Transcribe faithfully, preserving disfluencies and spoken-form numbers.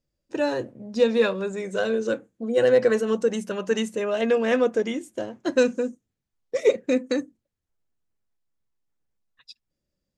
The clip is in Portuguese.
pra, de avião, assim, sabe? Eu só vinha na minha cabeça motorista, motorista. Eu, ai, não é motorista?